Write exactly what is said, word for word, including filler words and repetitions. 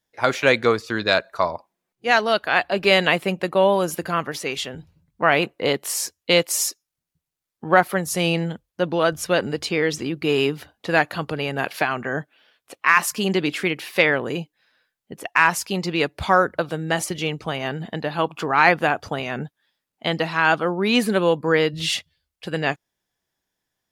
How should I go through that call? Yeah, look, I, again, I think the goal is the conversation, right? It's it's referencing the blood, sweat, and the tears that you gave to that company and that founder. It's asking to be treated fairly. It's asking to be a part of the messaging plan and to help drive that plan and to have a reasonable bridge to the next.